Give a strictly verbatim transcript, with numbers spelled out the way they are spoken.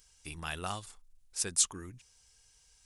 "My love," said Scrooge.